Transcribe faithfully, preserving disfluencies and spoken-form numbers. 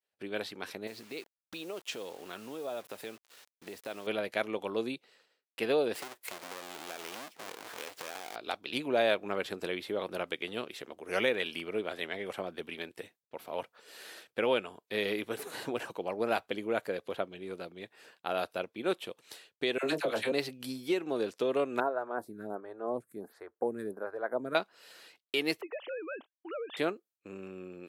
primeras imágenes de Pinocho, una nueva adaptación de esta novela de Carlo Collodi, que debo decir que la leí, la película, hay alguna versión televisiva cuando era pequeño, y se me ocurrió leer el libro, y madre mía, qué cosa más deprimente, por favor. Pero bueno, eh, y pues, bueno, como algunas de las películas que después han venido también a adaptar Pinocho. Pero en esta ocasión es Guillermo del Toro, nada más y nada menos, quien se pone detrás de la cámara. En este caso, una versión mmm,